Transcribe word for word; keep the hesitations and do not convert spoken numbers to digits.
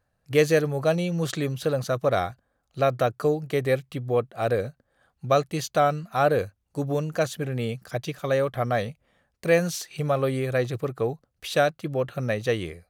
गेजेर मुगानि मुस्लिम सोलोंसाफोरा लाद्दाखखौ गेदेर तिब्बत आरो बाल्टिस्तान आरो गुबुन काश्मीरनि खाथिखालायाव थानाय ट्रेन्स-हिमालयी रायजोफोरखौ फिसा तिब्बत होननाय जायो।